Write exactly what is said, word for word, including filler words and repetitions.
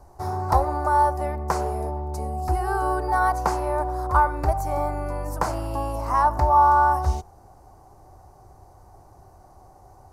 Oh mother dear, do you not hear our mittens we have washed?